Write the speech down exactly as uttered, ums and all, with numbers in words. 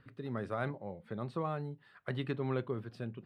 kteří mají zájem o financování a díky tomuhle koeficientu